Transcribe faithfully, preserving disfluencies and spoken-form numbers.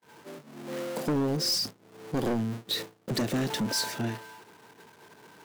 Groß, rund und erwartungsvoll.